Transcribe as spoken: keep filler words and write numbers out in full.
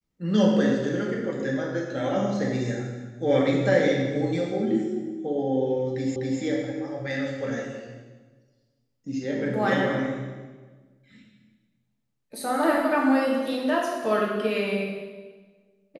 No, pues yo creo que por temas de trabajo sería o ahorita en junio, julio o diciembre, más o menos por ahí. Diciembre, junio, por Bueno, ahí. son dos épocas muy distintas porque